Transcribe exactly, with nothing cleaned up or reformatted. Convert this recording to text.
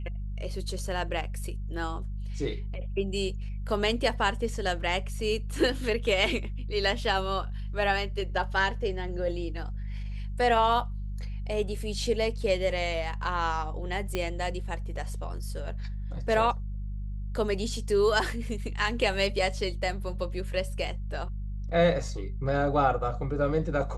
è successa la Brexit, no? Sì. E quindi commenti a parte sulla Brexit perché li lasciamo veramente da parte in angolino. Però è difficile chiedere a un'azienda di farti da sponsor. Eh, Però, certo. come dici tu, anche a me piace il tempo un po' più freschetto. Eh sì, ma guarda, completamente d'accordo.